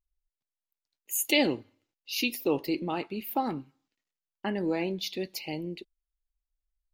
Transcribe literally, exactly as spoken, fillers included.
Still, she thought it might be fun, and arranged to attend.